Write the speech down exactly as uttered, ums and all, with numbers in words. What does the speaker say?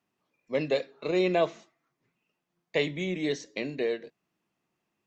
When the reign of Tiberius ended.